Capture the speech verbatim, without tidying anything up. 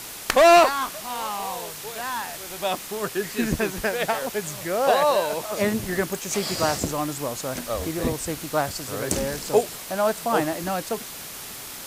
Oh! Oh, that. With about four inches of that was good. Oh. And you're going to put your safety glasses on as well. So I oh, give you okay. little safety glasses that right. are there. So, oh. No, it's fine. Oh. No, it's okay.